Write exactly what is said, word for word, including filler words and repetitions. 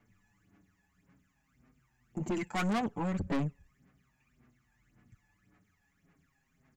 Телеканал ОРТ.